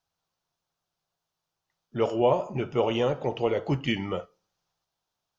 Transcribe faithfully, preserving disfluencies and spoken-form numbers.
Le roi ne peut rien contre la coutume.